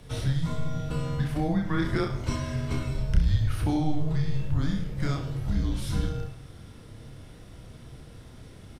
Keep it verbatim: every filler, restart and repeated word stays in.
See, before we break up, before we break up, we'll sit